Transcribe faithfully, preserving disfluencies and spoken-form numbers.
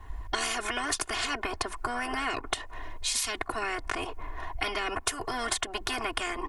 "I have lost the habit of going out," she said quietly, "and I'm too old to begin again.